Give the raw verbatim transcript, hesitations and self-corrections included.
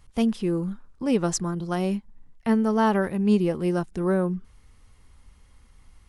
"Thank you. Leave us, Montalais." And the latter immediately left the room.